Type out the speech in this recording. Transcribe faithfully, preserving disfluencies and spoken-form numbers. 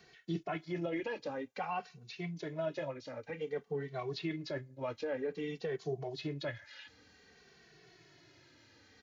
而第二類咧就係家庭簽證啦，即係我哋成日聽見嘅配偶簽證或者係一啲即係父母簽證。